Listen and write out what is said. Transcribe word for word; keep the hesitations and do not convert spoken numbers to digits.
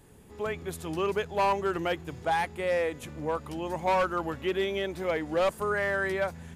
Blink just a little bit longer to make the back edge work a little harder. We're getting into a rougher area.